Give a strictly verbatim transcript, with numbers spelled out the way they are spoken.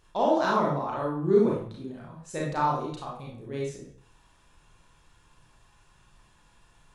"All our lot are ruined, you know," said Dolly, talking of the races.